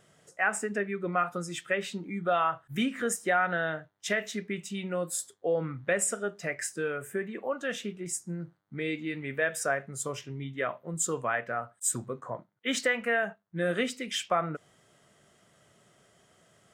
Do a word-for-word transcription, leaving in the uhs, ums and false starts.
Das erste Interview gemacht und sie sprechen über, wie Christiane ChatGPT nutzt, um bessere Texte für die unterschiedlichsten Medien wie Webseiten, Social Media und so weiter zu bekommen. Ich denke, eine richtig spannende